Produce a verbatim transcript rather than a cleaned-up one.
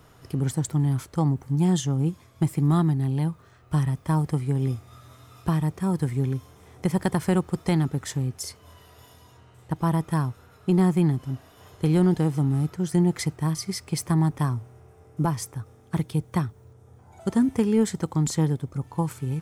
Και μπροστά στον εαυτό μου που μια ζωή με θυμάμαι να λέω «παρατάω το βιολί, παρατάω το βιολί, δεν θα καταφέρω ποτέ να παίξω έτσι». Τα παρατάω, είναι αδύνατον. Τελειώνω το έβδομο έτος, δίνω εξετάσεις και σταματάω. Μπάστα, αρκετά. Όταν τελείωσε το κονσέρτο του Προκόφιεφ,